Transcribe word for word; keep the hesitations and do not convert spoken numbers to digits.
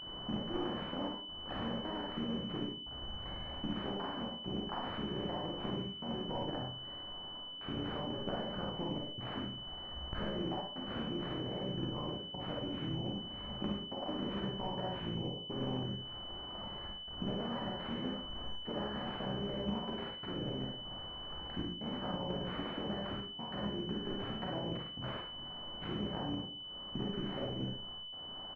Généralement, depuis sa vie,